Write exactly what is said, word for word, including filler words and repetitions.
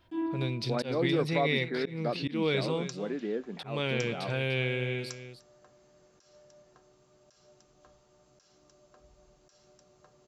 저는 Well, I 진짜 know 그 you are probably 인생의 curious 큰 about the details 기로에서 of what it is and how it 정말 comes out. 잘